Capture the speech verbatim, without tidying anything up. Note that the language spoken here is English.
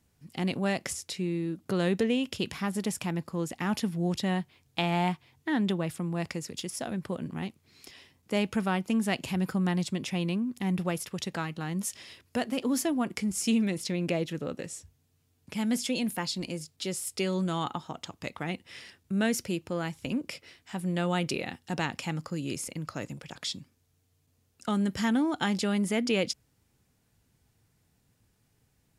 and it works to globally keep hazardous chemicals out of water, air, and away from workers, which is so important, right? They provide things like chemical management training and wastewater guidelines, but they also want consumers to engage with all this. Chemistry in fashion is just still not a hot topic, right? Most people, I think, have no idea about chemical use in clothing production. On the panel, I joined Z D H